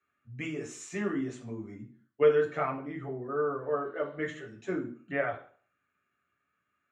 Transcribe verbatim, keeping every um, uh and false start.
be a serious movie, whether it's comedy, horror, or a mixture of the two. Yeah.